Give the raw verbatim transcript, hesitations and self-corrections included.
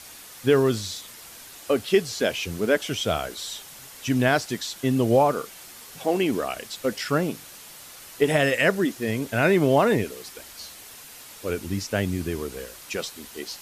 there was a kids session with exercise, gymnastics in the water, pony rides, a train. It had everything, and I didn't even want any of those things. But at least I knew they were there, just in case